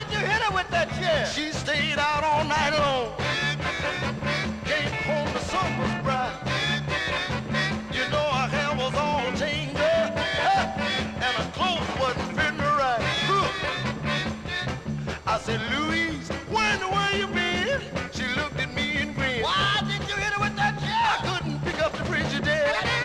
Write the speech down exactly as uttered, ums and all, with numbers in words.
You hit her with that chair. She stayed out all night long. Came home, the sun was bright. You know her hair was all changed up, and her clothes wasn't fitting her right. I said, Louise, where in the world you been? She looked at me and grinned. Why did you hit her with that chair? I couldn't pick up the Frigidaire.